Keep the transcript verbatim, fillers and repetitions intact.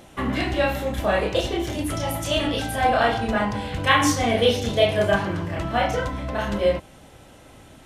Pünktliche Food-Folge. Ich bin Felicitas Thien und ich zeige euch, wie man ganz schnell richtig leckere Sachen machen kann. Heute machen wir